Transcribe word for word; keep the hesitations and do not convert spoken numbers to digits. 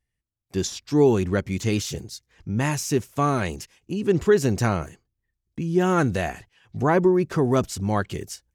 Destroyed reputations, massive fines, even prison time. Beyond that, bribery corrupts markets,